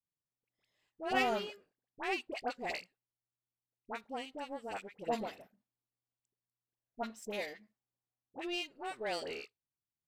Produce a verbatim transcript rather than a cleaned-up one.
But um, I mean, I, okay. I'm playing devil's advocate again. I'm scared. I mean, not really.